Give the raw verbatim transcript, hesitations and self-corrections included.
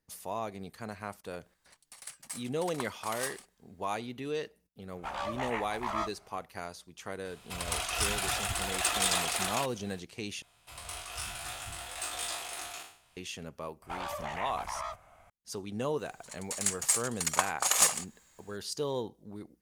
fog, and you kind of have to, you know, in your heart why you do it. You know, we know why we do this podcast. We try to, you know, share this information and this knowledge and education about grief and loss. So we know that, and and we're firm in that. But we're still we